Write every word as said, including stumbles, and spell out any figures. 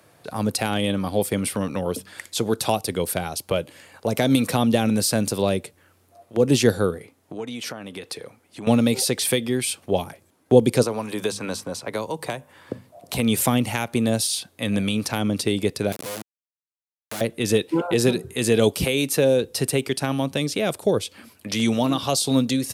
I'm Italian and my whole family's from up north, so we're taught to go fast. But like, I mean, calm down in the sense of like, what is your hurry? What are you trying to get to? You want to make six figures? Why? Well, because I want to do this and this and this. I go, okay. Can you find happiness in the meantime until you get to that goal? Right? Is it is it is it okay to to take your time on things? Yeah, of course. Do you want to hustle and do things